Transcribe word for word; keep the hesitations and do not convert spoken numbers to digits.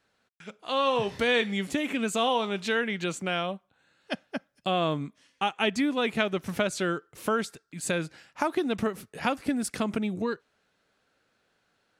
Oh, Ben, you've taken us all on a journey just now. um, I, I do like how the professor first says, "How can the prof- how can this company work?"